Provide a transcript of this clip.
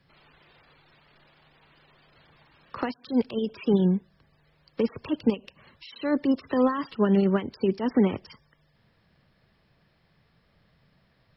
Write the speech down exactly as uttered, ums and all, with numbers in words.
Question eighteen. This picnic sure beats the last one we went to, doesn't it?